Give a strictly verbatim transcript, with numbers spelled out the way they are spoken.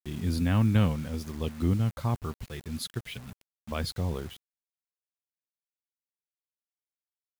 is now known as the Laguna Copperplate inscription by scholars.